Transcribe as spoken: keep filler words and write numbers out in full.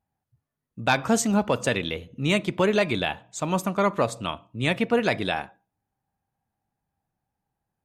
ବାଘସିଂହ ପଚାରିଲେ, ନିଆଁ କିପରି ଲାଗିଲା? ସମସ୍ତଙ୍କର ପ୍ରଶ୍ନ, ନିଆଁ କିପରି ଲାଗିଲା?